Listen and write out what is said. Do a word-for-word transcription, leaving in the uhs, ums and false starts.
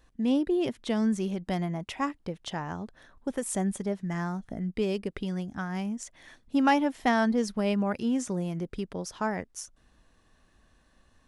Maybe if Jonesy had been an attractive child, with a sensitive mouth and big, appealing eyes, he might have found his way more easily into people's hearts.